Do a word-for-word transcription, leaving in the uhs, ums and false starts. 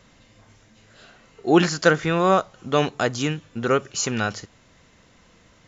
улица Трофимова дом один дробь семнадцать